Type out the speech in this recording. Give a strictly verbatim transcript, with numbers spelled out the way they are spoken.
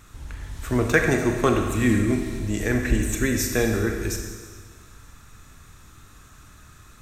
From a technical point of view, the M P three standard is